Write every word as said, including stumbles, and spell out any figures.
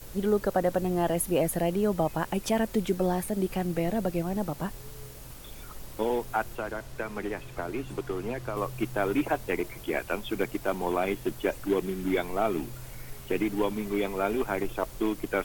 Dulu kepada pendengar S B S Radio, Bapak, acara tujuh belasan di Canberra bagaimana, Bapak? Oh, acara kita meriah sekali. Sebetulnya kalau kita lihat dari kegiatan, sudah kita mulai sejak dua minggu yang lalu. Jadi dua minggu yang lalu hari Sabtu kita